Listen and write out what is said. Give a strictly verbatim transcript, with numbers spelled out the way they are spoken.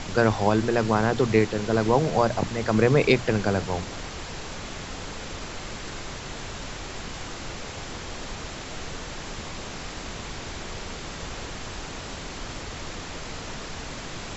अगर हॉल में लगवाना है तो डेढ़ टन का लगवाऊँ और अपने कमरे में एक टन का लगवाऊँ।